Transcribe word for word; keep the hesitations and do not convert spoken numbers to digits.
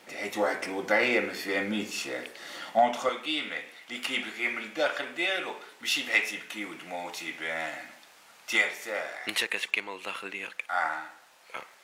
هيت واحد الوضعية ما فهميتش اونتخ كيمي اللي كيبكي من الداخل ديالو ماشي بحال تيبكي ودموعو تيبان تيرتاح. انت كتبكي من الداخل ديالك؟ اه